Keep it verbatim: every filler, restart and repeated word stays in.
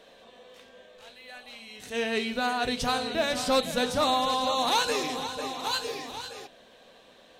خیبر کنده شد ز جا علی